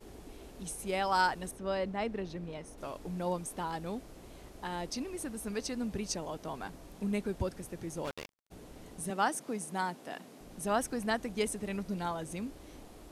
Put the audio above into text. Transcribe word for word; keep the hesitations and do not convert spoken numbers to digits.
i sjela na svoje najdraže mjesto u novom stanu. Čini mi se da sam već jednom pričala o tome u nekoj podcast epizodi. Za vas koji znate, za vas koji znate gdje se trenutno nalazim,